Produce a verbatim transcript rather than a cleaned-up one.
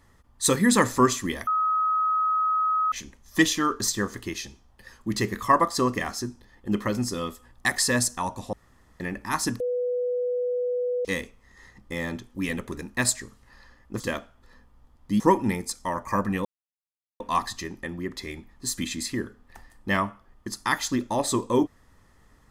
So here's our first reaction, Fischer esterification. We take a carboxylic acid in the presence of excess alcohol and an acid A, and we end up with an ester. In the step, the protonates are carbonyl oxygen, and we obtain the species here. Now, it's actually also O